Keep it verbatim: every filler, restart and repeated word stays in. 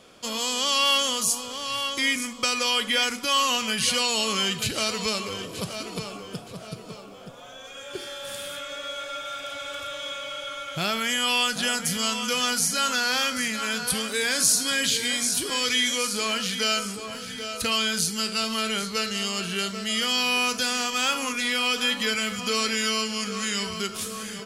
این بلاگردان شاه کربلا همه حاجتمندو هستن همینه، تو اسمش اینطوری گذاشتن تا اسم قمر بنی هاشم میاد هممون یاد گرفتاری همون میفته.